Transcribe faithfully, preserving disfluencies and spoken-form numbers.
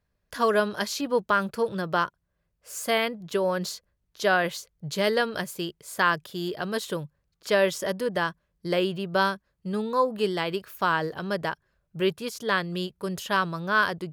ꯊꯧꯔꯝ ꯑꯁꯤꯕꯨ ꯄꯥꯡꯊꯣꯛꯅꯕ ꯁꯦꯟꯠ ꯖꯣꯟꯁ ꯆꯔꯆ, ꯓꯦꯂꯝ ꯑꯁꯤ ꯁꯥꯈꯤ ꯑꯃꯁꯨꯡ ꯆꯔꯆ ꯑꯗꯨꯗ ꯂꯩꯔꯤꯕ ꯅꯨꯡꯉꯧꯒꯤ ꯂꯥꯏꯔꯤꯛꯐꯥꯜ ꯑꯃꯗ ꯕ꯭ꯔꯤꯇꯤꯁ ꯂꯥꯟꯃꯤ ꯀꯨꯟꯊ꯭ꯔꯥꯃꯉꯥ ꯑꯗꯨꯒꯤ